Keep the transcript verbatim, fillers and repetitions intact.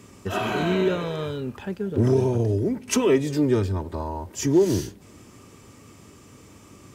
일 년 팔 개월 정도. 우와, 엄청 애지중지하시나 보다. 지금